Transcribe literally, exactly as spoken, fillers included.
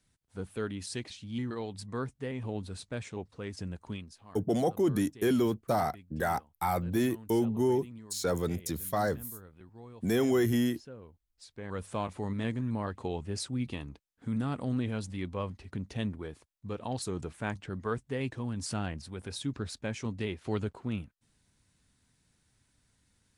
The thirty-six-year-old's birthday holds a special place in the Queen's heart. Okpomọkụ dị elu taa ga-adị ogo seventy-five na-enweghị. Spare a thought for Meghan Markle this weekend, who not only has the above to contend with, but also the fact her birthday coincides with a super special day for the Queen.